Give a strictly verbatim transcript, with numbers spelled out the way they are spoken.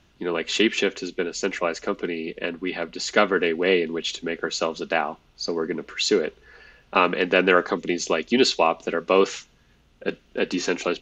you know, like Shapeshift has been a centralized company, and we have discovered a way in which to make ourselves a DAO. So we're going to pursue it. Um, and then there are companies like Uniswap that are both a, a decentralized